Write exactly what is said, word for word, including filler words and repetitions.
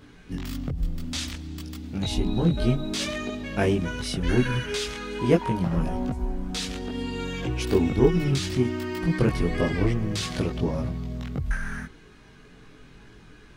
На седьмой день, а именно сегодня, я понимаю, что удобнее идти по противоположному тротуару.